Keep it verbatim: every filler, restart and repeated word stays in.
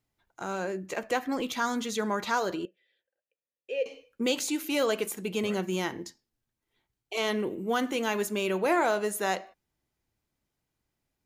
Uh, de- definitely challenges your mortality. It makes you feel like it's the beginning right. of the end. And one thing I was made aware of is that